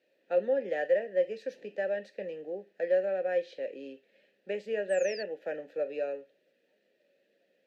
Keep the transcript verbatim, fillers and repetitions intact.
El molt lladre degué sospitar abans que ningú allò de la baixa i, ves-hi al darrere bufant un flabiol.